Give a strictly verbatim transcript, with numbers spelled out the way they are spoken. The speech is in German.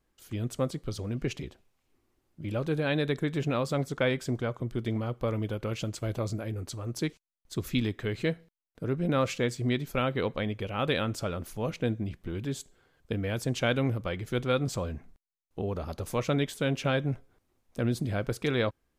vierundzwanzig Personen besteht. Wie lautete eine der kritischen Aussagen zu Gaia-X im Cloud Computing Marktbarometer Deutschland zweitausendeinundzwanzig? Zu viele Köche? Darüber hinaus stellt sich mir die Frage, ob eine gerade Anzahl an Vorständen nicht blöd ist, wenn Mehrheitsentscheidungen herbeigeführt werden sollen. Oder hat der Vorstand nichts zu entscheiden? Dann müssen die Hyperscaler ja auch